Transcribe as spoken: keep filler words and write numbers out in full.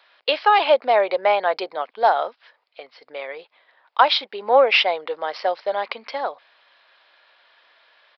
"If I had married a man I did not love," answered Mary, "I should be more ashamed of myself than I can tell."